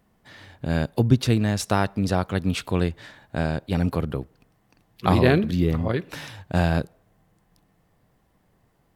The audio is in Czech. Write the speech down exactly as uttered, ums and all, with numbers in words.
obyčejné státní základní školy Janem Kordou. Dobrý den. Dobrý den. Ahoj.